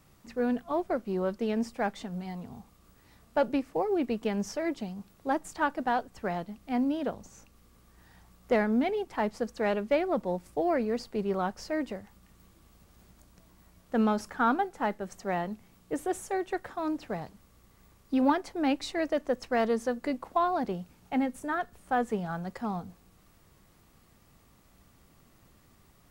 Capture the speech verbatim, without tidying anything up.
through an overview of the instruction manual. But before we begin serging, let's talk about thread and needles. There are many types of thread available for your SpeedyLock serger. The most common type of thread is the serger cone thread. You want to make sure that the thread is of good quality and it's not fuzzy on the cone.